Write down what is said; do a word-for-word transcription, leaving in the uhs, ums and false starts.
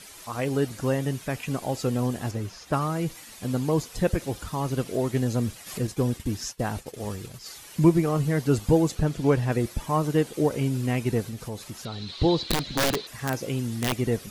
eyelid gland infection, also known as a stye, and the most typical causative organism is going to be Staph aureus. Moving on here, does bullous pemphigoid have a positive or a negative Mikulski sign? Bullous pemphigoid has a negative